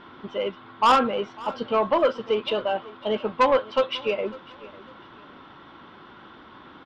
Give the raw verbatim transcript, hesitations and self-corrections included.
armies had to throw bullets at each other, and if a bullet touched you,